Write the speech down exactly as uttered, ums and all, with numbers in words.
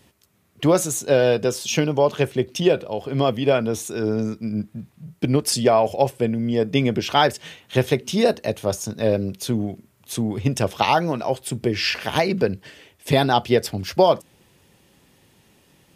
Du hast es, äh, das schöne Wort reflektiert auch immer wieder, und das äh, benutze ich ja auch oft, wenn du mir Dinge beschreibst. Reflektiert etwas ähm, zu, zu hinterfragen und auch zu beschreiben, fernab jetzt vom Sport.